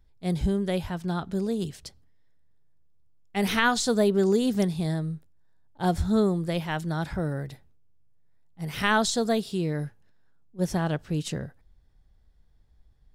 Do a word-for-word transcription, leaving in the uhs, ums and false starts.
in whom they have not believed? And how shall they believe in him of whom they have not heard? And how shall they hear without a preacher?